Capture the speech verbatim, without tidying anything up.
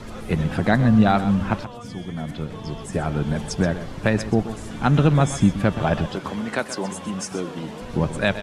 In den vergangenen Jahren hat das sogenannte soziale Netzwerk Facebook andere massiv verbreitete Kommunikationsdienste wie WhatsApp,